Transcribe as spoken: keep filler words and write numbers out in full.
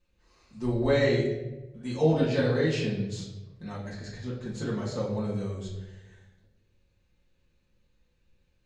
the way the older generations, and I consider myself one of those,